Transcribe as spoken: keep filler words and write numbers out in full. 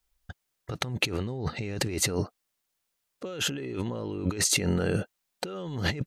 Потом кивнул и ответил: «Пошли в малую гостиную. Там и